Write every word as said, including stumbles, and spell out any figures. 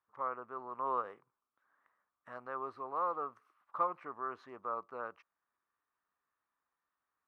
part of Illinois. And there was a lot of controversy about that.